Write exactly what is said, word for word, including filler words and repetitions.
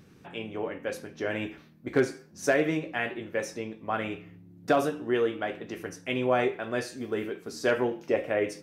in your investment journey, because saving and investing money doesn't really make a difference anyway, unless you leave it for several decades